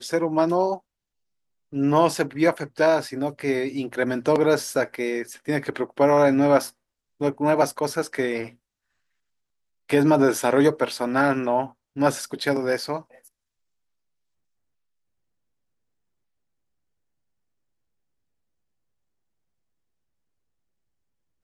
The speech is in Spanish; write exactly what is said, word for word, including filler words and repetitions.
ser humano no se vio afectada, sino que incrementó gracias a que se tiene que preocupar ahora en nuevas, nue- nuevas cosas que, que es más de desarrollo personal, ¿no? ¿No has escuchado de eso?